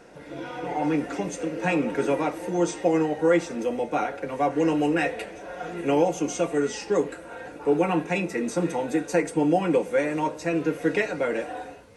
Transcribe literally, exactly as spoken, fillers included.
I'm in constant pain because I've had four spinal operations on my back and I've had one on my neck, and I also suffered a stroke. But when I'm painting, sometimes it takes my mind off it and I tend to forget about it.